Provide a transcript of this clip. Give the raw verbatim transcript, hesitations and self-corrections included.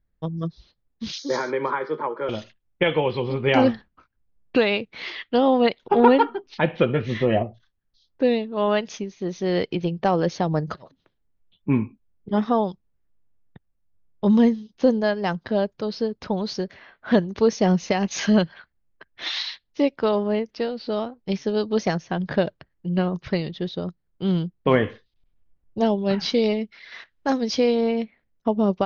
嗯，对啊，你们还是逃课了，不要跟我说是这对样，对，然后我们我们还真的是这样。对我们其实是已经到了校门口，嗯，然后我们真的两个都是同时很不想下车，结果我们就说你是不是不想上课？然后朋友就说嗯，对。那我们去，那我们去跑跑吧。